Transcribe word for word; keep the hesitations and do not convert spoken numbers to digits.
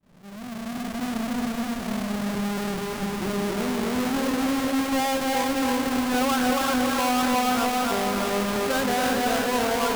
وأن الله فلا تغرنكم